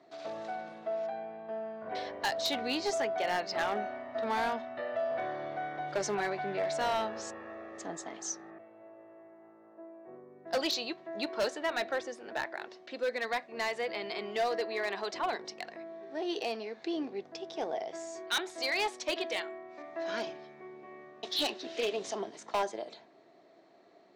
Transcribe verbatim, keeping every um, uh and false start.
Uh, should we just, like, get out of town tomorrow? Go somewhere we can be ourselves? Sounds nice. Alicia, you you posted that? My purse is in the background. People are going to recognize it and, and know that we are in a hotel room together. Layton, you're being ridiculous. I'm serious? Take it down. Fine. I can't keep dating someone that's closeted.